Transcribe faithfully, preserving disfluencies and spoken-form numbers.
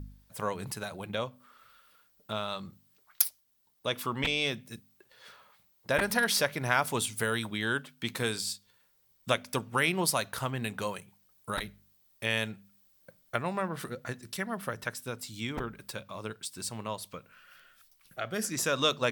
throw into that window. Um, like for me, it, it, that entire second half was very weird because like the rain was like coming and going, right? And I don't remember. If, I can't remember if I texted that to you or to other to someone else, but I basically said, look, like